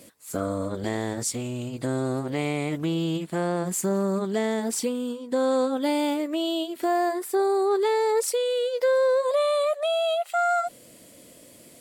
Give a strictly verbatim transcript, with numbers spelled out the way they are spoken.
ソラシドレミファソラシドレミファソラシドレ